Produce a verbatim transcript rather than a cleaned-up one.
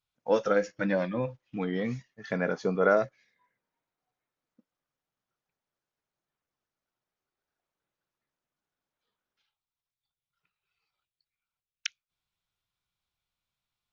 Otra vez español, ¿no? Muy bien. Generación dorada.